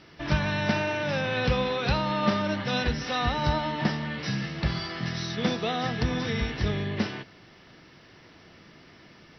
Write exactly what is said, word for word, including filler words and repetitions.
सुबह हुई तो